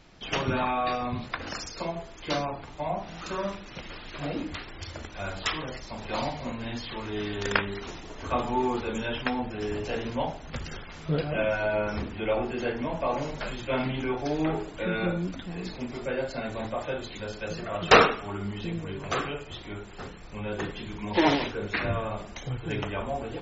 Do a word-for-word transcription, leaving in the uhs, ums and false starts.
Sur la cent quarante, oui. euh, sur la cent quarante, on est sur les travaux d'aménagement des aliments, ouais. euh, de la route des aliments, pardon, plus vingt mille euros. Euh, est-ce qu'on ne peut pas dire que c'est un exemple parfait de ce qui va se passer par la suite pour le musée, pour les construire, puisque on a des petites augmentations comme ça régulièrement, on va dire.